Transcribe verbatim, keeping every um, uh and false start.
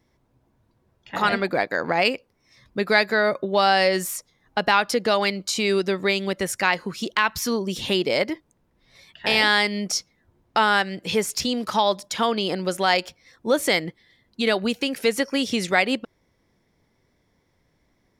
Okay. Conor McGregor, right? McGregor was about to go into the ring with this guy who he absolutely hated. Okay. And um, his team called Tony and was like, listen, you know, we think physically he's ready, but